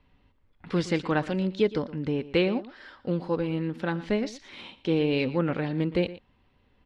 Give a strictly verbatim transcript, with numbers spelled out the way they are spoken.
pues el corazón inquieto de Theo, un joven francés que, bueno, realmente